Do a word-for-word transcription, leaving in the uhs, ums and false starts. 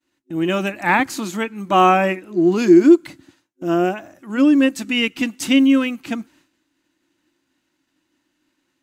And we know that Acts was written by Luke, uh, really meant to be a continuing com-